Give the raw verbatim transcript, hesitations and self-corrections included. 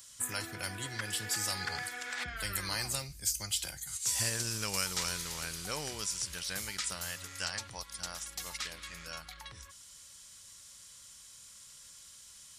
vielleicht mit einem lieben Menschen zusammen wohnt. Denn gemeinsam ist man stärker. Hello, hello, hello, hello. Es ist wieder Sternwege-Zeit, dein Podcast über Sternkinder.